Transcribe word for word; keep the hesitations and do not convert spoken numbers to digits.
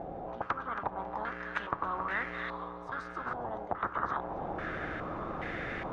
argumento que Bauer sostuvo durante muchos años.